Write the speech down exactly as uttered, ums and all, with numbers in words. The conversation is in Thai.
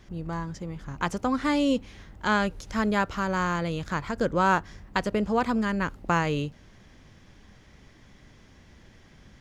มีบ้างใช่ไหมคะอาจจะต้องให้ทานยาพาราอะไรอย่างเงี้ยค่ะถ้าเกิดว่าอาจจะเป็นเพราะว่าทำงานหนักไป